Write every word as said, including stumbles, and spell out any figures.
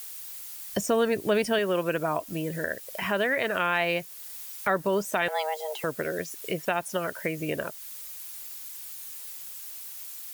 So let me let me tell you a little bit about me and her. Heather and I are both sign language interpreters, if that's not crazy enough.